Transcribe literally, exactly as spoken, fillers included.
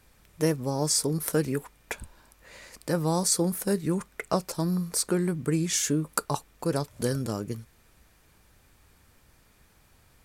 Det var som forgjort. Det var som forgjort at han skulle bli sjuk akkurat den dagen.